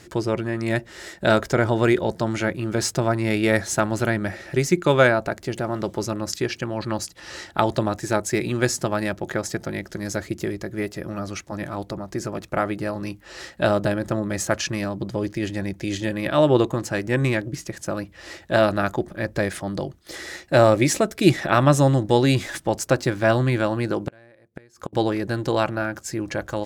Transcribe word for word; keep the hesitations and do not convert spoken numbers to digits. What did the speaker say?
upozornenie, ktoré hovorí o tom, že investovanie je samozrejme rizikové a taktiež dávam do pozornosti ešte možnosť automatizácie investovania. Pokiaľ ste to niekto nezachytili, tak viete u nás už plne automatizovať pravidelný, dajme tomu mesačný alebo dvojtýždenný, týždenný alebo dokonca aj denný, ak by ste chceli, nákup é té ef fondov. Výsledky Amazonu boli v podstate veľmi, veľmi dobré. é pé esko bolo jeden dolár na akciu, čakalo